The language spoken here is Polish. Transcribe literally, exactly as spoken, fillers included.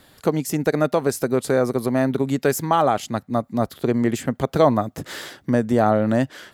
komiks internetowy, z tego co ja zrozumiałem. Drugi to jest Malarz, nad, nad, nad którym mieliśmy patronat medialny.